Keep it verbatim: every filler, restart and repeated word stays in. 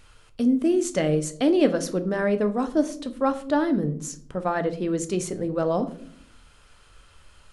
In these days, any of us would marry the roughest of rough diamonds, provided he was decently well off.